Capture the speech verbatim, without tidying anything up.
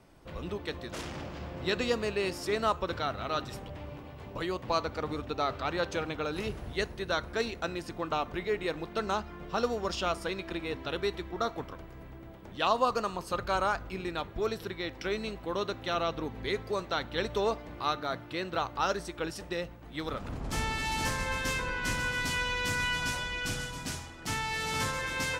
ಬಂದೂಕೆತ್ತಿದ್ರು. ಎದೆಯ ಮೇಲೆ ಸೇನಾ ಪದಕ ರಾರಾಜಿಸಿತು. ಭಯೋತ್ಪಾದಕರ ವಿರುದ್ಧದ ಕಾರ್ಯಾಚರಣೆಗಳಲ್ಲಿ ಎತ್ತಿದ ಕೈ ಅನ್ನಿಸಿಕೊಂಡ ಬ್ರಿಗೇಡಿಯರ್ ಮುತ್ತಣ್ಣ ಹಲವು ವರ್ಷ ಸೈನಿಕರಿಗೆ ತರಬೇತಿ ಕೂಡ ಕೊಟ್ಟರು. ಯಾವಾಗ ನಮ್ಮ ಸರ್ಕಾರ ಇಲ್ಲಿನ ಪೊಲೀಸರಿಗೆ ಟ್ರೈನಿಂಗ್ ಕೊಡೋದಕ್ಕೆ ಯಾರಾದರೂ ಬೇಕು ಅಂತ ಕೇಳಿತೋ ಆಗ ಕೇಂದ್ರ ಆರಿಸಿ ಕಳಿಸಿದ್ದೆ ಇವರನ್ನು.